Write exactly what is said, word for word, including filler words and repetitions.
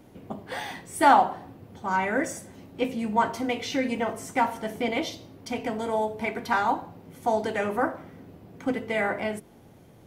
So, pliers, if you want to make sure you don't scuff the finish, take a little paper towel, fold it over, put it there as